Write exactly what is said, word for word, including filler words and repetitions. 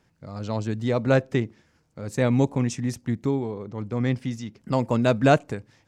un genre je dis ablater. Euh, c'est un mot qu'on utilise plutôt euh, dans le domaine physique. Donc on ablate